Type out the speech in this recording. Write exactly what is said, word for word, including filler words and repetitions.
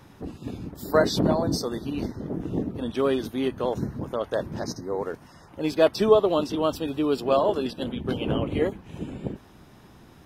fresh smelling so that he can enjoy his vehicle without that pesky odor. And he's got two other ones he wants me to do as well that he's going to be bringing out here.